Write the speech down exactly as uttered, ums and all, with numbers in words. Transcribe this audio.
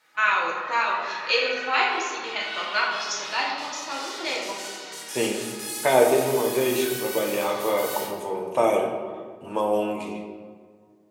e tal, ele vai conseguir retornar para a sociedade e conquistar um emprego. Sim. Cara, teve uma vez que eu trabalhava como voluntário numa O N G